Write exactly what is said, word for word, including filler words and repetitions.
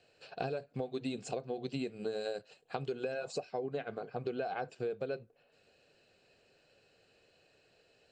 أهلك موجودين، صحابك موجودين، آه، الحمد لله في صحة ونعمة، الحمد لله قاعد في بلد